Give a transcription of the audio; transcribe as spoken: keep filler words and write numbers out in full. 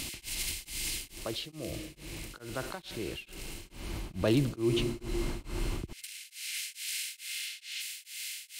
Почему, когда кашляешь, болит грудь?